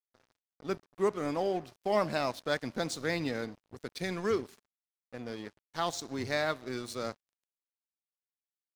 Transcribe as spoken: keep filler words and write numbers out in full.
I lived, grew up in an old farmhouse back in Pennsylvania and with a tin roof. And the house that we have is uh,